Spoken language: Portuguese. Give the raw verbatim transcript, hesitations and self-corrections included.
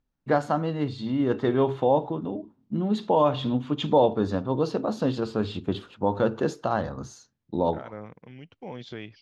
gastar minha energia, ter meu foco no, no esporte, no futebol, por exemplo. Eu gostei bastante dessas dicas de futebol, quero testar elas logo. Cara, é muito bom isso aí.